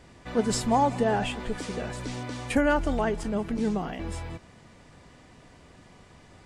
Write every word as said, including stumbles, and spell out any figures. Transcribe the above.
with a small dash of pixie dust. Turn out the lights and open your minds.